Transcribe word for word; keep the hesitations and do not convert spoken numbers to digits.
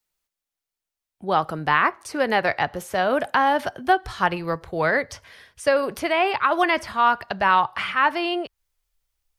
Welcome back to another episode of the Potty Report. So today I want to talk about having